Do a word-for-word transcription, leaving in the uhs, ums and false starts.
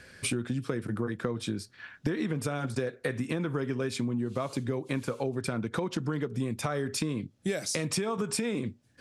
Sure, because you played for great coaches. There are even times that at the end of regulation, when you're about to go into overtime, the coach will bring up the entire team. Yes. And tell the team,